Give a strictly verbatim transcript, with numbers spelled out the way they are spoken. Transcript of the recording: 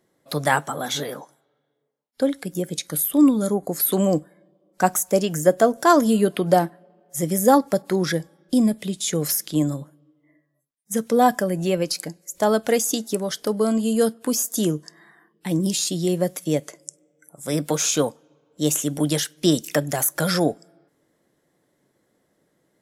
туда положил». Только девочка сунула руку в сумму, как старик затолкал ее туда, завязал потуже и на плечо вскинул. Заплакала девочка, стала просить его, чтобы он ее отпустил, а нищий ей в ответ: «Выпущу, если будешь петь, когда скажу».